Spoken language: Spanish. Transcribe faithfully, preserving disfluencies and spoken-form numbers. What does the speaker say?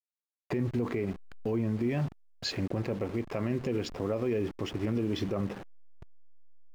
templo que, hoy en día, se encuentra perfectamente restaurado y a disposición del visitante.